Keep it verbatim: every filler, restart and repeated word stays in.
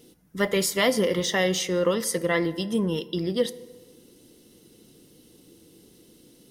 В этой связи решающую роль сыграли видение и лидерство